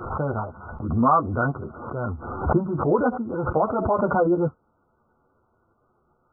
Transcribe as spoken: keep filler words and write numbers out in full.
Schöner. Guten Morgen, danke. Ja. Sind Sie froh, dass Sie Ihre Sportreporterkarriere